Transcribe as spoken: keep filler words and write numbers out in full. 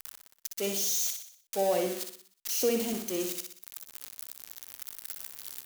dull, boen, llwyn hendi.